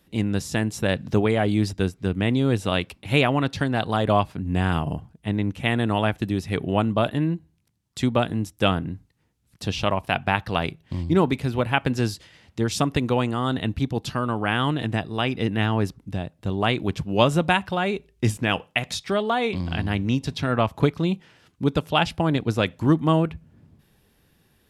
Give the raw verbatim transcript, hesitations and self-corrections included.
in the sense that the way I use the, the menu is like, hey, I want to turn that light off now. And in Canon, all I have to do is hit one button, two buttons, done, to shut off that backlight. Mm. You know, because what happens is there's something going on and people turn around and that light it now is that the light, which was a backlight, is now extra light mm. and I need to turn it off quickly. With the Flashpoint, it was like group mode,